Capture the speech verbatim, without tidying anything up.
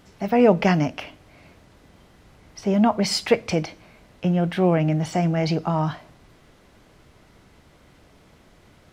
They're very organic. So you're not restricted in your drawing in the same way as you are